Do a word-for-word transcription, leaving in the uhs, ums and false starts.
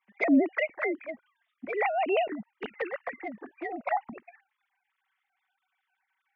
cambios frecuencias de la variable y con esta sensación gráfica.